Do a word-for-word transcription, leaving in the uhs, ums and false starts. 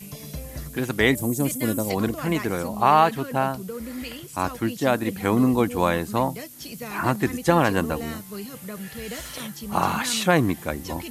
그래서 매일 정신없이 보내다가 오늘은 편히 들어요. 아, 좋다. 아, 둘째 아들이 배우는 걸 좋아해서 방학 때 늦잠을 안 잔다고요. 아, 실화입니까, 이거?